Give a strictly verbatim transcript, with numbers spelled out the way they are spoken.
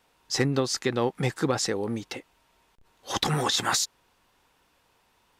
千之助の目配せを見て、お供をします。